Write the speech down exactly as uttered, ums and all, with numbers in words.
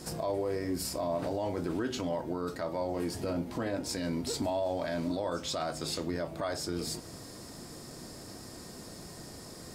always, um, along with the original artwork, I've always done prints in small and large sizes, so we have prices